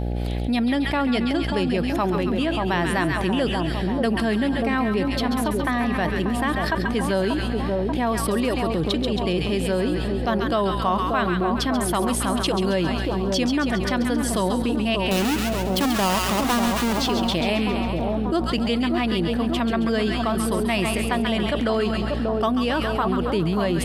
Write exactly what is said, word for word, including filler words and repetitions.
Nhằm nâng cao nhận thức về việc phòng bệnh điếc và giảm thính lực, đồng thời nâng cao việc chăm sóc tai và thính giác khắp thế giới. Theo số liệu của Tổ chức Y tế Thế giới, toàn cầu có khoảng bốn trăm sáu mươi sáu triệu người, chiếm năm phần trăm dân số bị nghe kém, trong đó có ba mươi tư triệu trẻ em. Ước tính đến năm hai nghìn không trăm năm mươi, con số này sẽ tăng lên gấp đôi, có nghĩa khoảng một tỷ người